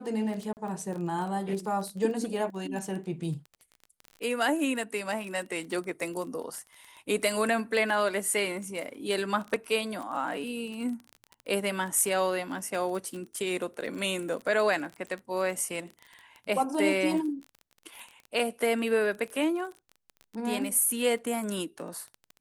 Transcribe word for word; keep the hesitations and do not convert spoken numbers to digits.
tenía energía para hacer nada, yo estaba, yo ni siquiera podía ir a hacer pipí. Imagínate, imagínate, yo que tengo dos y tengo uno en plena adolescencia y el más pequeño, ay, es demasiado, demasiado bochinchero, tremendo. Pero bueno, ¿qué te puedo decir? ¿Cuántos años Este, tienes? este, mi bebé pequeño tiene Ujú. siete añitos.